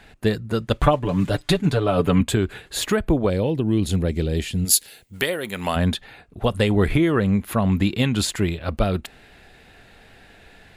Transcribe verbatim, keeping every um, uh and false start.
the, the, the problem that didn't allow them to strip away all the rules and regulations, bearing in mind what they were hearing from the industry about